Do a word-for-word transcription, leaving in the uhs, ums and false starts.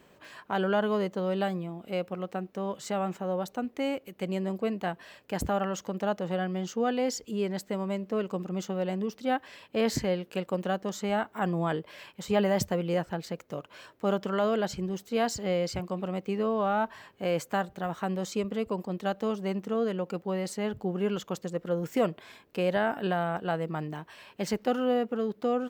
a lo largo de todo el año. Eh, por lo tanto, se ha avanzado bastante, teniendo en cuenta que hasta ahora los contratos eran mensuales y en este momento el compromiso de la industria es el que el contrato sea anual. Eso ya le da estabilidad al sector. Por otro lado, las industrias eh, se han comprometido a eh, estar trabajando siempre con contratos dentro de lo que puede ser cubrir los costes de producción, que era la, la demanda. El sector eh, productor